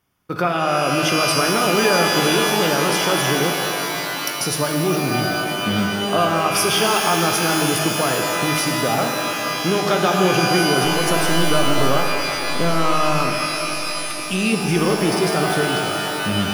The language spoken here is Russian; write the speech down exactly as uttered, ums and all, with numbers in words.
Когда началась война, Оля переехала, и она сейчас живет со своим мужем в Риме. Mm-hmm. а, в США она с нами выступает не всегда, но когда можем, привозим. Вот совсем недавно была. А, и в Европе, естественно, она все время. Mm-hmm.